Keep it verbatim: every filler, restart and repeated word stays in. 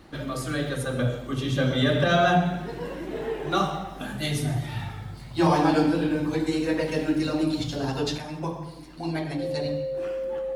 A szüleinkezzetben úgyis semmi értelme. Na, nézd meg! Jaj, nagyon örülünk, hogy végre bekerültél a mi kis családocskánkba. Mondd meg neki, Feri.